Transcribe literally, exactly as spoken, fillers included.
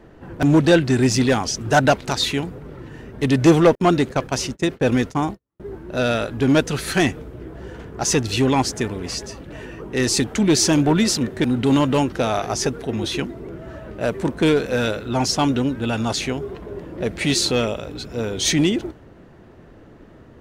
un modèle de résilience, d'adaptation et de développement des capacités permettant euh, de mettre fin à cette violence terroriste. Et c'est tout le symbolisme que nous donnons donc à, à cette promotion euh, pour que euh, l'ensemble de la nation euh, puisse euh, euh, s'unir.